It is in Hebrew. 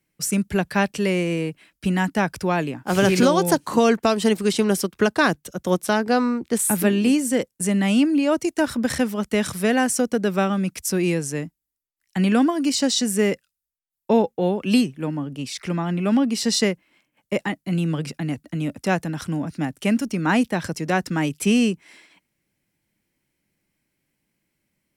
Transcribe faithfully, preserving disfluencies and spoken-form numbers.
עושים פלקט לפינת האקטואליה. אבל כאילו... את לא רוצה כל פעם שנפגשים לעשות פלקט, את רוצה גם... אבל לי זה, זה נעים להיות איתך בחברתך, ולעשות את הדבר המקצועי הזה. אני לא מרגישה שזה או-או, לי לא מרגיש. כלומר, אני לא מרגישה ש... אני מרגיש, אני, אני, את יודעת, אנחנו, את מעדכנת אותי, מה איתך? את יודעת מה איתי?